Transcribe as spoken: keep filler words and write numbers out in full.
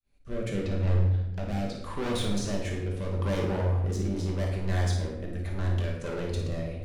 Portrait of him about a quarter of a century before the Great War is easily recognizable in the commander of the later day.